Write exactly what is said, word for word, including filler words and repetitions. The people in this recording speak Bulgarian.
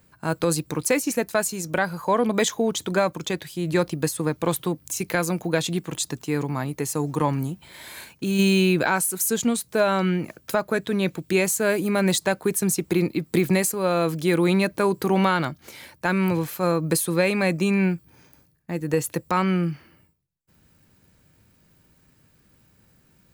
а, този процес и след това си избраха хора, но беше хубаво, че тогава прочетох и Идиот и бесове. Просто си казвам кога ще ги прочета тия романи, те са огромни. И аз всъщност а, това, което ни е по пиеса, има неща, които съм си при, привнесла в героинята от романа. Там в а, Бесове има един, айде да е Степан...